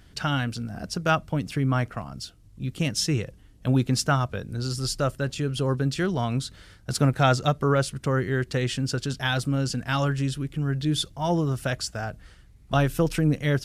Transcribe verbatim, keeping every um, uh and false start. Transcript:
times, and that's about zero point three microns. You can't see it, and we can stop it. And this is the stuff that you absorb into your lungs that's going to cause upper respiratory irritation, such as asthmas and allergies. We can reduce all of the effects of that by filtering the air